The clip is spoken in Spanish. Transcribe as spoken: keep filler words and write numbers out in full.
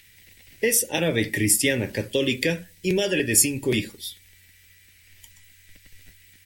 Es árabe cristiana católica y madre de cinco hijos.